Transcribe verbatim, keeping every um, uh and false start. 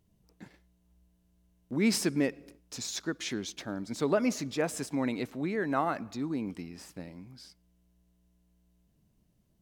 We submit to Scripture's terms. And so let me suggest this morning, if we are not doing these things,